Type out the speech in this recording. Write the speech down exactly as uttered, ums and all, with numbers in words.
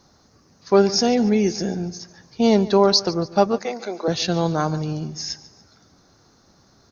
For the same reasons, he endorsed the Republican congressional nominees.